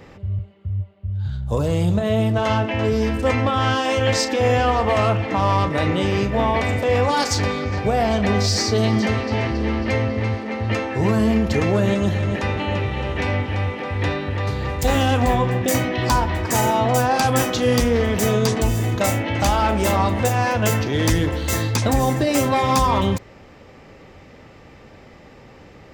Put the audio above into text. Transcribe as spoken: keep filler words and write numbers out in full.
We may not leave the minor scale, but harmony won't fail us when we sing, wing to wing. It won't be a calamity to look upon your vanity. It won't be long.